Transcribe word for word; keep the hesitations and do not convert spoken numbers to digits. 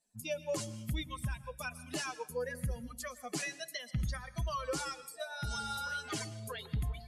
tiempo fuimos a copar su lago, por eso muchos aprenden de escuchar como lo hago.